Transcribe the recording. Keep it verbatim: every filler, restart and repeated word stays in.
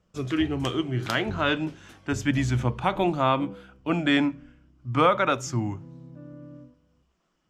Natürlich nochmal irgendwie reinhalten, dass wir diese Verpackung haben und den Burger dazu.